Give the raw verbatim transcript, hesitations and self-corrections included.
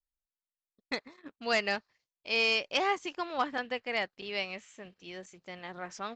Bueno, eh, es así como bastante creativa en ese sentido, si tenés razón.